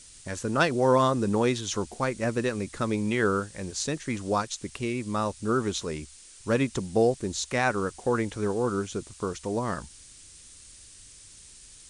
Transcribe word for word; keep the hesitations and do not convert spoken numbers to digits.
As the night wore on, the noises were quite evidently coming nearer, and the sentries watched the cave mouth nervously, ready to bolt and scatter according to their orders at the first alarm.